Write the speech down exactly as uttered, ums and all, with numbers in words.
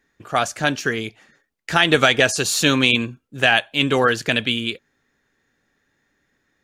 cross country, kind of, I guess, assuming that indoor is going to be